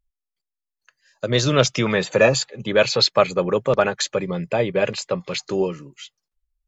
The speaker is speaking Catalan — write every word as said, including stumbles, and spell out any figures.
A més d'un estiu més fresc, diverses parts d'Europa van experimentar hiverns tempestuosos.